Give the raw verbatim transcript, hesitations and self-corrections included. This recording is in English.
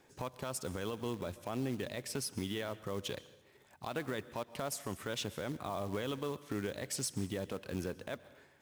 podcast available by funding the Access Media project. Other great podcasts from Fresh F M are available through the access media dot n z app